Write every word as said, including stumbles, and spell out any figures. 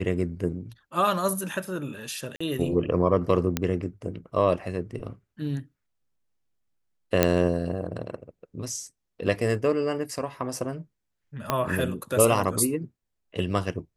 كبيرة جدا. اه انا قصدي الحتة الشرقية دي. والإمارات برضو كبيرة جدا، اه الحتت دي اه. امم. آه، بس لكن الدولة اللي أنا نفسي أروحها مثلا اه حلو، من كنت دولة اسألك اصلا. عربية، المغرب.